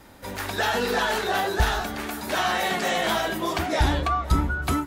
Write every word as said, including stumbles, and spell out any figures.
La la la la, la N al mundial.